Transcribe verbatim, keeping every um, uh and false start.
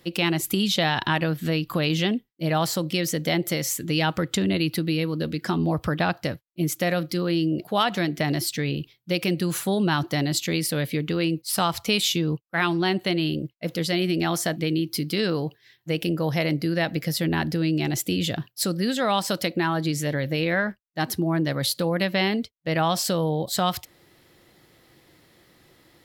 take anesthesia out of the equation. It also gives the dentist the opportunity to be able to become more productive. Instead of doing quadrant dentistry, they can do full mouth dentistry. So if you're doing soft tissue, crown lengthening, if there's anything else that they need to do, they can go ahead and do that because they're not doing anesthesia. So these are also technologies that are there. That's more in the restorative end, but also soft